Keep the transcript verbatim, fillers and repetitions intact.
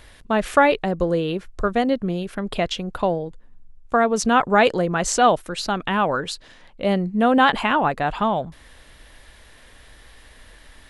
My fright, I believe, prevented me from catching cold, for I was not rightly myself for some hours, and know not how I got home.